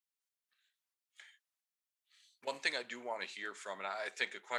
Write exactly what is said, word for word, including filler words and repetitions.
One thing I do want to hear from, and I think a